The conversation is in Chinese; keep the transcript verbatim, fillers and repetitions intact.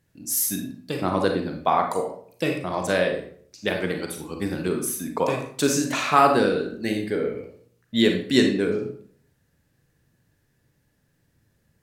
四，对，然后再变成八卦，对，然后再两个两个组合变成六十四卦，对，就是它的那个演变的